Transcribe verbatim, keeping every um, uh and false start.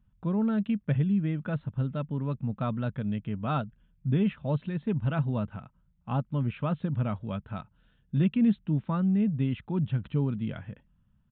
Corona की पहली wave का सफलतापूर्वक मुकाबला करने के बाद देश हौसले से भरा हुआ था, आत्मविश्वास से भरा हुआ था, लेकिन इस तूफान ने देश को झकझोर दिया है।